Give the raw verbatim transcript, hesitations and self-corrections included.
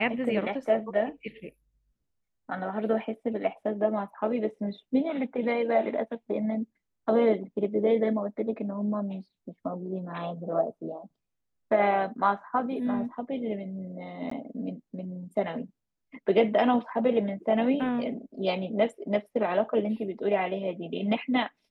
بجد بحس زيارات بالاحساس الصحاب دي ده. بتفرق. انا برضه بحس بالاحساس ده مع اصحابي، بس مش من الابتدائي بقى للاسف، لان اصحابي اللي في الابتدائي زي ما قلت لك ان هم مش مش موجودين معايا دلوقتي يعني. فمع اصحابي مع امم اصحابي اللي من من من ثانوي، بجد انا واصحابي اللي من ثانوي اه يعني نفس نفس العلاقه اللي انت بتقولي عليها دي، لان احنا